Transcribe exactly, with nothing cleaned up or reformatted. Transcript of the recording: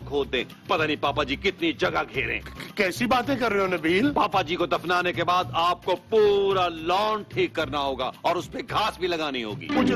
खोद दें। पता नहीं पापा जी कितनी जगह घेरे। कैसी बातें कर रहे हो नबील? पापा जी को दफनाने के बाद आपको पूरा लॉन ठीक करना होगा और उस पे घास भी लगानी होगी। मुझे